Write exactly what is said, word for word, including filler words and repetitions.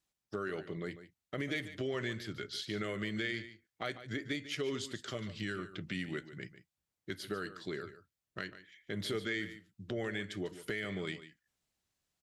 very openly. I mean, they've born into this, you know, I mean, they, I, they, they chose to come here to be with me. It's very clear, right? And so they've born into a family